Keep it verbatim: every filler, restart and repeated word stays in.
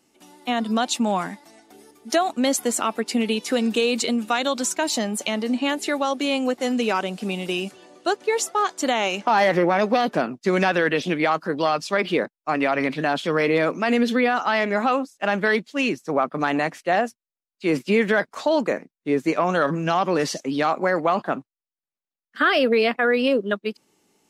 and much more. Don't miss this opportunity to engage in vital discussions and enhance your well-being within the yachting community. Book your spot today. Hi, everyone, and welcome to another edition of Yacht Crew Blogs right here on Yachting International Radio. My name is Ria. I am your host, and I'm very pleased to welcome my next guest. She is Deirdre Colgan. She is the owner of Nautilus Yachtwear. Welcome. Hi, Ria. How are you? Lovely.